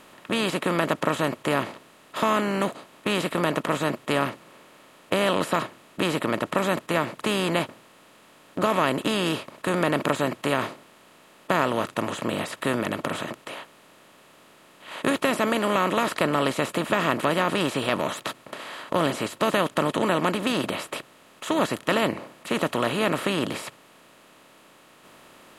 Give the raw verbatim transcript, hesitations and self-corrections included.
viisikymmentä prosenttia, Hannu viisikymmentä prosenttia, Elsa viisikymmentä prosenttia, Tiine, Gavain I kymmenen prosenttia, pääluottamusmies kymmenen prosenttia. Yhteensä minulla on laskennallisesti vähän vajaa viisi hevosta. Olen siis toteuttanut unelmani viidesti. Suosittelen, siitä tulee hieno fiilis.